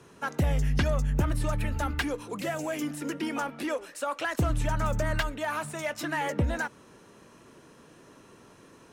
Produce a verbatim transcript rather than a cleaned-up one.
Yo, I'm to a trent and pure. Again, waiting to me, demon pure. So, client on to you, I know, bear long, yeah, I say, a china, and then I.